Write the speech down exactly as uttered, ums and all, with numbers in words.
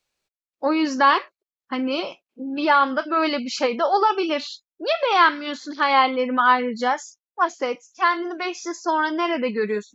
O yüzden hani bir anda böyle bir şey de olabilir. Niye beğenmiyorsun hayallerimi ayrıca? Basit. Kendini beş yıl sonra nerede görüyorsun?